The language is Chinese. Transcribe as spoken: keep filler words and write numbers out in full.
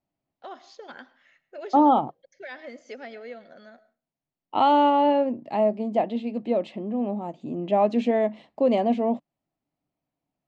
哦，是吗？那为什么嗯突然很喜欢游泳了呢？啊，哎呀，跟你讲，这是一个比较沉重的话题，你知道，就是过年的时候。